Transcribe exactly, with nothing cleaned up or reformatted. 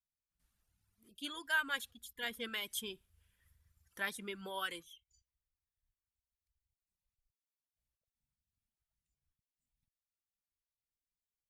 E que lugar mais que te traz remete, traz memórias?